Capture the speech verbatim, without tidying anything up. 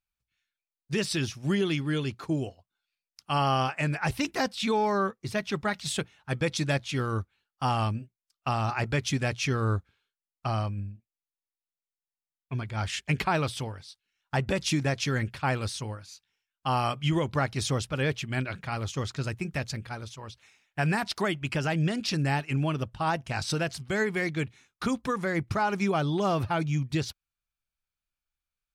This is really, really cool. Uh, and I think that's your, is that your practice? I bet you that's your, um, uh, I bet you that's your, um, oh my gosh, Ankylosaurus. I bet you that's your Ankylosaurus. Uh, you wrote Brachiosaurus, but I bet you meant Ankylosaurus because I think that's Ankylosaurus. And that's great because I mentioned that in one of the podcasts. So that's very, very good. Cooper, very proud of you. I love how you dis.